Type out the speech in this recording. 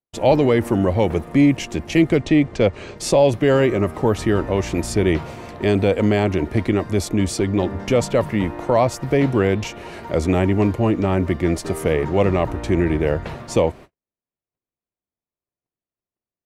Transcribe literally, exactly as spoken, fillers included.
all the way from Rehoboth Beach to Chincoteague to Salisbury, and of course here in Ocean City. And uh, imagine picking up this new signal just after you cross the Bay Bridge as ninety-one point nine begins to fade. What an opportunity there. So